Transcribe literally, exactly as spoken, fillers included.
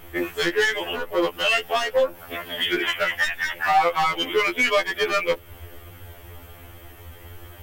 They gave a hook with a belly piper. I, I was going to see if I could get in the